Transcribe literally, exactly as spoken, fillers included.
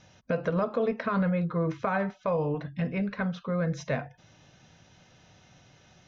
But the local economy grew fivefold and incomes grew in step.